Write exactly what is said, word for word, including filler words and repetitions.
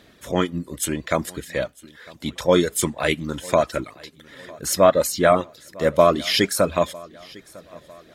Freunden und zu den Kampfgefährten, die Treue zum eigenen Vaterland. Es war das Jahr der wahrlich schicksalhaften